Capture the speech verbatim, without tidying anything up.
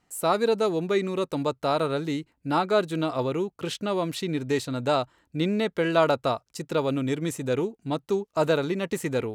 ಸಾವಿರದ ಒಂಬೈನೂರ ತೊಂಬತ್ತಾರರಲ್ಲಿ, ನಾಗಾರ್ಜುನ ಅವರು ಕೃಷ್ಣ ವಂಶಿ ನಿರ್ದೇಶನದ ನಿನ್ನೆ ಪೆಳ್ಲಾಡತಾ ಚಿತ್ರವನ್ನು ನಿರ್ಮಿಸಿದರು ಮತ್ತು ಅದರಲ್ಲಿ ನಟಿಸಿದರು.